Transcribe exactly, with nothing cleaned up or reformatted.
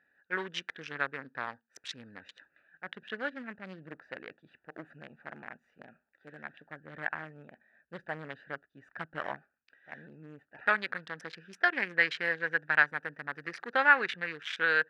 ludzi, którzy robią to z przyjemnością. A czy przywozi nam Pani z Brukseli jakieś poufne informacje, kiedy na przykład realnie dostaniemy środki z K P O? Pani minister. To niekończąca się historia i zdaje się, że ze dwa razy na ten temat dyskutowałyśmy już